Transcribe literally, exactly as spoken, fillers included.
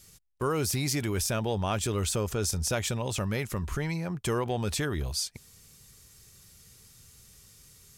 Burrow's easy-to-assemble modular sofas and sectionals are made from premium, durable materials.